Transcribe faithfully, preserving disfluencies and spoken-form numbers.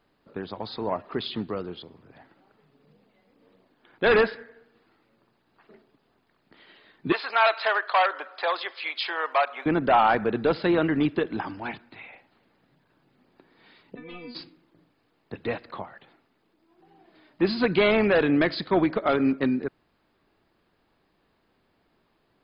There's also our Christian brothers over there. There it is. This is not a tarot card that tells your future about you're going to die, but it does say underneath it, La Muerte. It means the death card. This is a game that in Mexico, we uh, in, in